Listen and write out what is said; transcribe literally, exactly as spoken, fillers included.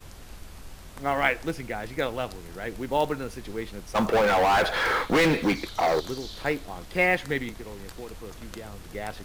All right, listen, guys, you got to level with me, right? We've all been in a situation at some point in our lives when we are a little tight on cash. Maybe you can only afford to put a few gallons of gas in